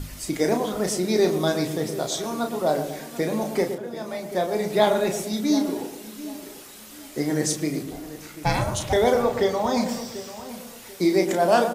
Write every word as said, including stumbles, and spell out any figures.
Si queremos recibir en manifestación natural, tenemos que previamente haber ya recibido en el Espíritu. Tenemos que ver lo que no es y declarar